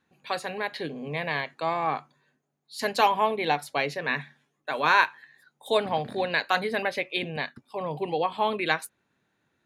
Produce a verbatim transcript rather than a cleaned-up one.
พอฉันมาถึงเนี่ยนะก็ฉันจองห้องดีลักซ์ไว้ใช่ไหมแต่ว่าคนของคุณน่ะตอนที่ฉันมาเช็คอินน่ะคนของคุณบอกว่าห้องดีลักซ์